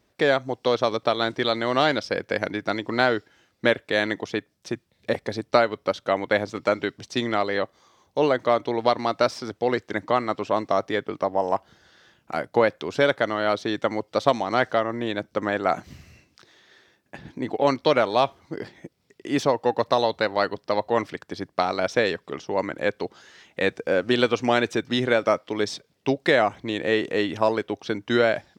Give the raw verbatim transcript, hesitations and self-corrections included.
merkkejä, mutta toisaalta tällainen tilanne on aina se, että eihän niitä niin kuin näy merkkejä ennen kuin sit, sit ehkä sitten taivuttaisikaan, mutta eihän sitä tämän tyyppistä signaalia ole ollenkaan tullut. Varmaan tässä se poliittinen kannatus antaa tietyllä tavalla koettua selkänojaa siitä, mutta samaan aikaan on niin, että meillä niin kuin on todella iso koko talouteen vaikuttava konflikti sit päällä, ja se ei ole kyllä Suomen etu. Et Ville tuossa mainitsi, että vihreältä tulisi tukea, niin ei, ei hallituksen työ